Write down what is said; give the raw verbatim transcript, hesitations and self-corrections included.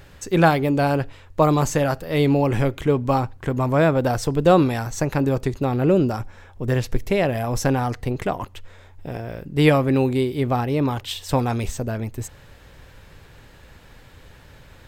I lägen där bara man säger att ej mål, hög klubba, klubban var över där, så bedömer jag. Sen kan du ha tyckt något annorlunda och det respekterar jag och sen är allting klart. Det gör vi nog i, i varje match, sådana missar där vi inte